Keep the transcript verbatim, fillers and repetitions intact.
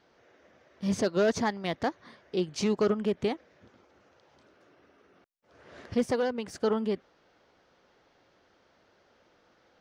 हे सगळं छान मी आता एकजीव करून घेते। हे सगळं मिक्स करून घेत